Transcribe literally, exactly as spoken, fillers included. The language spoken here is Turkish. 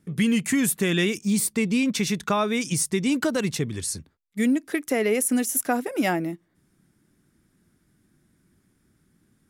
bin iki yüz T L'ye istediğin çeşit kahveyi istediğin kadar içebilirsin. Günlük kırk T L'ye sınırsız kahve mi yani?